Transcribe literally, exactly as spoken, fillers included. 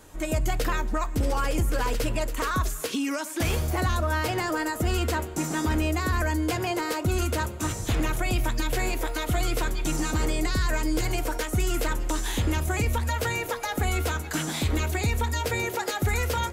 You take a rock boys like you get tops. Hero sleep. Tell a boy I wanna sweet up. If no money nah run, them in a get up. Na free fuck, na free fuck, na free fuck. If no money nah run, then the fuck a seize up. Na free fuck, na free fuck, na free fuck. Na free fuck, na free fuck, na free fuck.